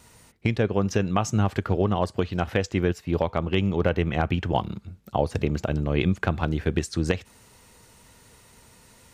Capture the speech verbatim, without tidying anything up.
Hintergrund sind massenhafte Corona-Ausbrüche nach Festivals wie Rock am Ring oder dem Airbeat One. Außerdem ist eine neue Impfkampagne für bis zu sechzehn